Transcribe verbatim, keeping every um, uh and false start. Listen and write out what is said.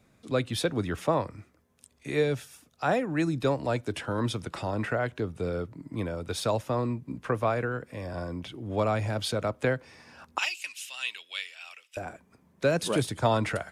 like you said with your phone, if I really don't like the terms of the contract of the, you know, the cell phone provider and what I have set up there, I can find a way out of that. That's right. Just a contract.